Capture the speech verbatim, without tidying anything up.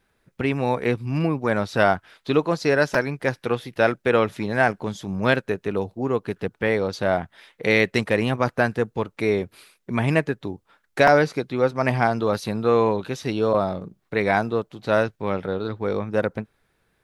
Primo, es muy bueno, o sea, tú lo consideras alguien castroso y tal, pero al final, con su muerte, te lo juro que te pega, o sea, eh, te encariñas bastante porque, imagínate tú, cada vez que tú ibas manejando, haciendo, qué sé yo, ah, pregando, tú sabes, por alrededor del juego, de repente